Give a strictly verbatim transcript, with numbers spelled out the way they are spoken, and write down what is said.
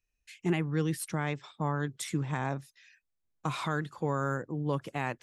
And I really strive hard to have a hardcore look at